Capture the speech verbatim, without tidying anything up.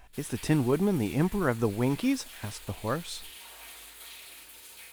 Is the Tin Woodman the Emperor of the Winkies? Asked the horse.